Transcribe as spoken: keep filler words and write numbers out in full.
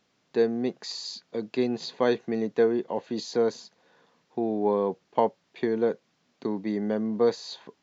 the mix against five military officers who were purported to be members